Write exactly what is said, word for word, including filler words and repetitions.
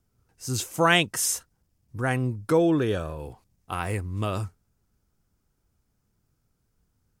This is Franks Brangolio. I am, uh...